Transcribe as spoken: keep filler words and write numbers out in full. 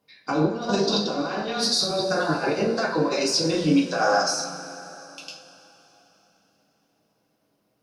Algunos de estos tamaños solo están a la venta como ediciones limitadas.